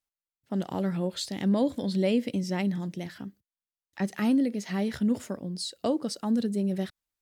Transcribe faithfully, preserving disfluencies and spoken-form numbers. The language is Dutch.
van de Allerhoogste en mogen we ons leven in zijn hand leggen. Uiteindelijk is hij genoeg voor ons, ook als andere dingen weg.